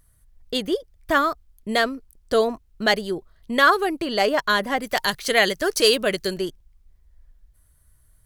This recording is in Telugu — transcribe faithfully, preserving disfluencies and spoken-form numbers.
ఇది థ, నం, థోమ్ మరియు నా వంటి లయ ఆధారిత అక్షరాలతో చేయబడుతుంది.